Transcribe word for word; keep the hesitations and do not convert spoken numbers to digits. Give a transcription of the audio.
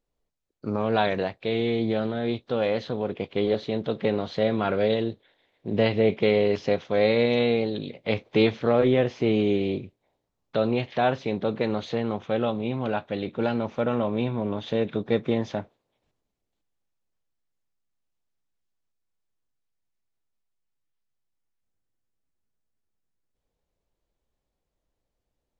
No, la verdad es que yo no he visto eso porque es que yo siento que, no sé, Marvel, desde que se fue el Steve Rogers y Tony Stark, siento que, no sé, no fue lo mismo, las películas no fueron lo mismo, no sé, ¿tú qué piensas?